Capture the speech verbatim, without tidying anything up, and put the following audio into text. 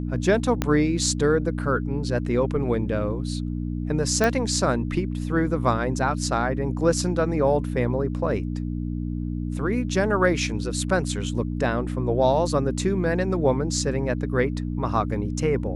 A gentle breeze stirred the curtains at the open windows, and the setting sun peeped through the vines outside and glistened on the old family plate. Three generations of Spencers looked down from the walls on the two men and the woman sitting at the great mahogany table.